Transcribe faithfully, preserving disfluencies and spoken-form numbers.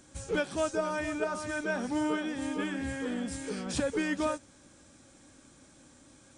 به خدا این رسم مهمونی نیست چه بیگون